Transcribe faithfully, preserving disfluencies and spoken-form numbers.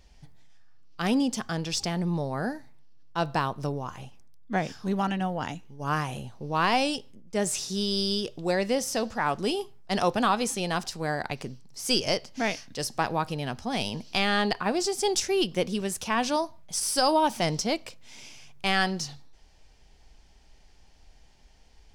I need to understand more about the why. Right. We want to know why. Why? Why does he wear this so proudly and open, obviously enough to where I could see it, right, just by walking in a plane? And I was just intrigued that he was casual, so authentic, and